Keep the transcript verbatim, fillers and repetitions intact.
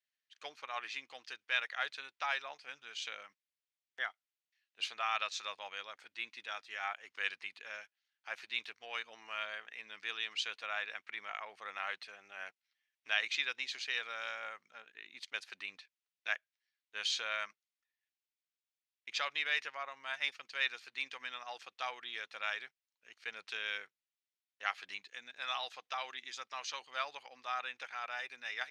komt van origine komt dit merk uit in Thailand. Hè? Dus, uh, ja. dus vandaar dat ze dat wel willen. Verdient hij dat? Ja, ik weet het niet. Uh, hij verdient het mooi om uh, in een Williams uh, te rijden en prima over en uit. En, uh, nee, ik zie dat niet zozeer uh, uh, iets met verdiend. Nee. Dus uh, ik zou het niet weten waarom uh, een van twee dat verdient om in een Alfa Tauri uh, te rijden. Ik vind het uh, ja, verdiend. En een Alfa Tauri, is dat nou zo geweldig om daarin te gaan rijden? Nee, ja,